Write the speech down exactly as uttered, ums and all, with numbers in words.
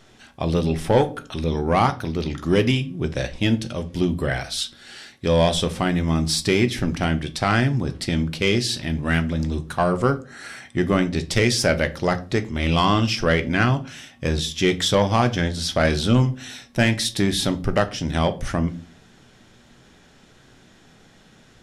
A little folk, a little rock, a little gritty with a hint of bluegrass. You'll also find him on stage from time to time with Tim Case and Rambling Lou Carver. You're going to taste that eclectic mélange right now as Jake Soha joins us via Zoom, thanks to some production help from